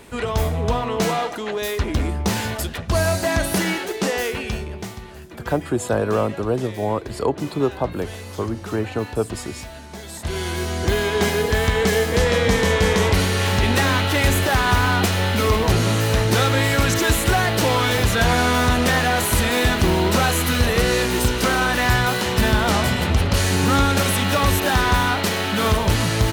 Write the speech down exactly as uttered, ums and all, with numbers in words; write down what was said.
You don't wanna walk away to the world that sees today. The countryside around the reservoir is open to the public for recreational purposes.